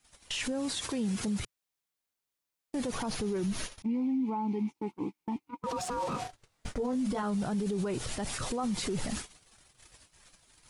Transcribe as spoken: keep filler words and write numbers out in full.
A shrill scream from Peter across the room, wheeling round in circles, borne down under the weight that clung to him.